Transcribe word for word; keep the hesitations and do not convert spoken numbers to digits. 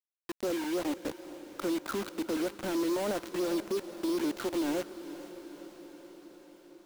Comme tout, c'est-à-dire qu'à un moment, la priorité, c'est le tournage.